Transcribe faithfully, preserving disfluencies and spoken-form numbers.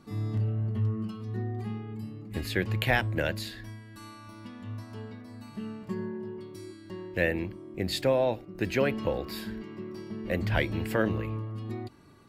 Insert the cap nuts. Then install the joint bolts and tighten firmly.